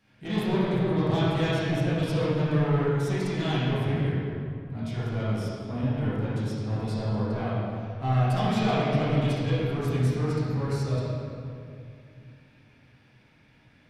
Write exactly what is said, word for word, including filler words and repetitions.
It is Welcome to the Podcast. It's episode number sixty-nine. Go figure. Not sure if that was planned or if that just how this all worked out. Uh, Tommy Shaw, can join me just a bit. First things first, of course. Uh,